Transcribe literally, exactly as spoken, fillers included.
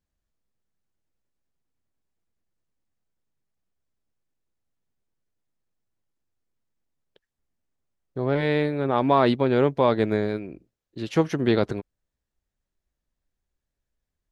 여행은 아마 이번 여름방학에는 이제 취업 준비 같은 거